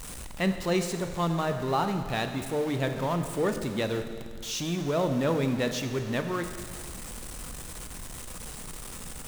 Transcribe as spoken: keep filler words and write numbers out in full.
and placed it upon my blotting pad before we had gone forth together, she well knowing that she would never